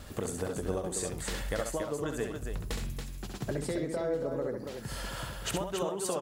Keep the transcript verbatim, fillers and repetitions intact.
президента Беларуси. Ярослав, добрый день. Алексей, витаю, доброго дня. Шмат белорусов